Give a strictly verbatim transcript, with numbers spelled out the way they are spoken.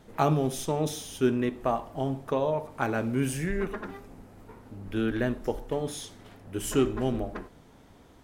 À mon sens, ce n'est pas encore à la mesure de l'importance de ce moment.